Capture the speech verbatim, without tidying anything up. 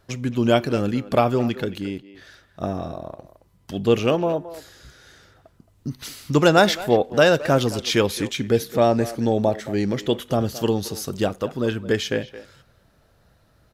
може би до някъде, нали, правилника ги а, поддържа, ама... Добре, знаеш какво? Дай да кажа за Челси, че без това днес много мачове има, защото там е свързано с съдята, понеже беше